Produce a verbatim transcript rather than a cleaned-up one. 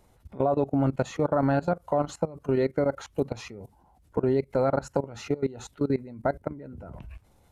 La documentació remesa consta de projecte d'explotació, projecte de restauració i estudi d'impacte ambiental.